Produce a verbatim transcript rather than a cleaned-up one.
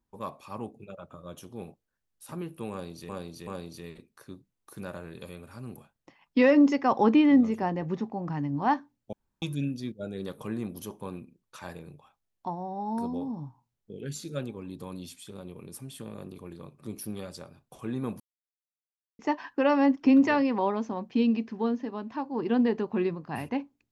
가 바로 그 나라 가가지고 삼 일 동안 이제 이제 이제 그 그 나라를 여행을 하는 거야. 여행지가 어디든지 간에 그래가지고 무조건 가는 거야? 어디든지 간에 그냥 걸리면 무조건 가야 되는 거야. 그 뭐 어, 열 시간이 걸리던 이십 시간이 걸리던 삼십 시간이 걸리던 그건 중요하지 않아. 걸리면 진짜? 그러면 무조건 굉장히 멀어서 막 비행기 두 번, 세 번 타고 이런 데도 걸리면 가야 돼?